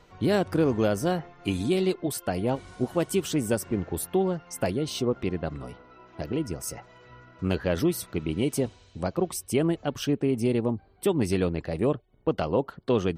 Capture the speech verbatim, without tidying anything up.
Я открыл глаза и еле устоял, ухватившись за спинку стула, стоящего передо мной. Огляделся. Нахожусь в кабинете, вокруг стены, обшитые деревом, темно-зеленый ковер, потолок тоже